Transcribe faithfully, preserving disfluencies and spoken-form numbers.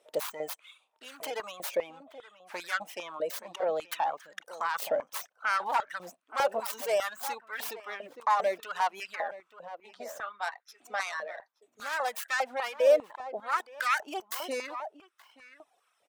practices into the mainstream for young families and early childhood classrooms. Uh, welcome, welcome, Suzanne. Super, super honored to have you here. Thank you so much. It's my honor. Yeah, let's dive right in. What got you to